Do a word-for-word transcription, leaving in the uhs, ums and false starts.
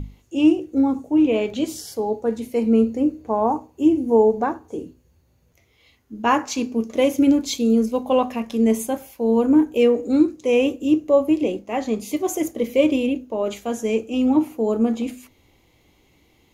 e uma colher de sopa de fermento em pó e vou bater. Bati por três minutinhos, vou colocar aqui nessa forma, eu untei e polvilhei, tá, gente? Se vocês preferirem, pode fazer em uma forma de...